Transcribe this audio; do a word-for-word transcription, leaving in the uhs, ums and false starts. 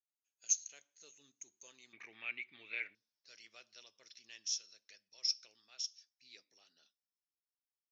Es tracta d'un topònim romànic modern, derivat de la pertinença d'aquest bosc al mas Viaplana.